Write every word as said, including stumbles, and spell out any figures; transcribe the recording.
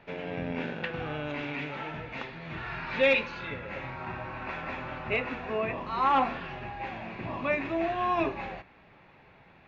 Gente, esse foi... Ah, mais um...